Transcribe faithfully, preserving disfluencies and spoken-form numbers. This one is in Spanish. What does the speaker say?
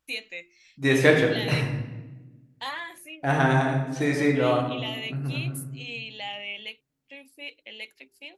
Siete. Dieciocho. La de... Ah, sí. Ajá, sí, sí, Ok. Y la lo. de Kids Ujú. y la de Electric, Fi- Electric Field.